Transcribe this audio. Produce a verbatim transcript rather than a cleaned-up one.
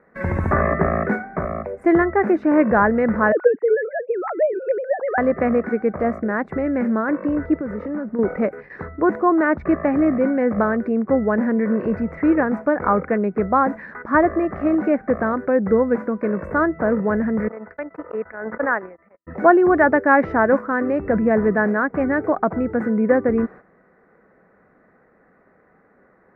श्रीलंका के शहर गाल में भारत वाले पहले क्रिकेट टेस्ट मैच में मेहमान टीम की पोजीशन मजबूत है। बुध को मैच के पहले दिन मेजबान टीम को एक सौ तिरासी रन पर आउट करने के बाद भारत ने खेल के इख्तिताम पर दो विकेटों के नुकसान पर एक सौ अट्ठाईस रन बना लिए थे। बॉलीवुड अदाकार शाहरुख खान ने कभी अलविदा ना कहना को अपनी पसंदीदा तरीन